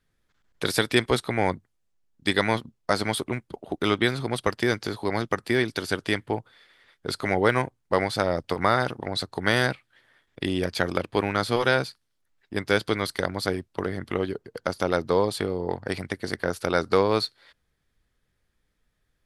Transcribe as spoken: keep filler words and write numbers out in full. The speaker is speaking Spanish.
Tercer tiempo es como, digamos, hacemos un, ju- los viernes jugamos partido, entonces jugamos el partido y el tercer tiempo es como, bueno, vamos a tomar, vamos a comer y a charlar por unas horas. Y entonces pues nos quedamos ahí, por ejemplo, yo, hasta las doce o hay gente que se queda hasta las dos.